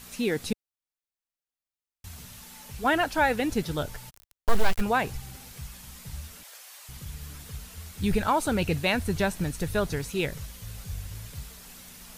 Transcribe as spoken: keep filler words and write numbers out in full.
Tier two. Why not try a vintage look, or black and white? You can also make advanced adjustments to filters here.